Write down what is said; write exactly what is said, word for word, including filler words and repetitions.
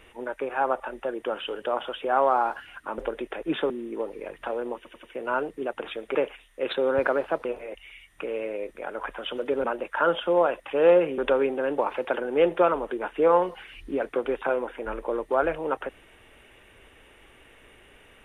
una queja bastante habitual, sobre todo asociado a, a deportistas y, y bueno, y al estado emocional y la presión que eso dolor de cabeza que, que, que a los que están sometidos al descanso, a estrés y todo evidentemente pues, afecta al rendimiento, a la motivación y al propio estado emocional, con lo cual es un aspecto